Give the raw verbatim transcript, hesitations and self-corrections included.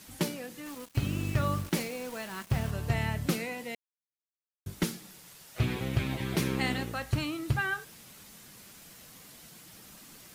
Change my